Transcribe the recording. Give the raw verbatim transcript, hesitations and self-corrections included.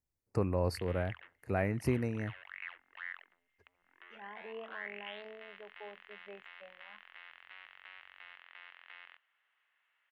तो लॉस हो रहा है, क्लाइंट्स ही नहीं है। यार ये ऑनलाइन जो कोर्सेज बेचते हैं ना,